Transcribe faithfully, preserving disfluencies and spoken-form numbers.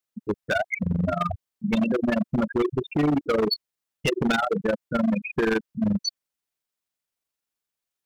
distraction. Uh, again, it doesn't have too much weight history, so take them out, adjust them, make sure it's